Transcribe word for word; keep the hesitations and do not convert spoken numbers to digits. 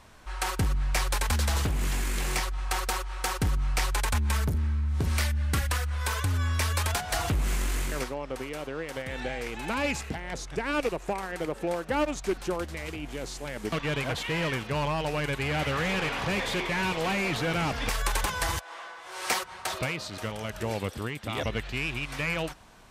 Going to the other end, and a nice pass down to the far end of the floor goes to Jordan, and he just slammed it. Getting a steal, he's going all the way to the other end and takes it down, lays it up. Space is going to let go of a three, top yep. of the key. He nailed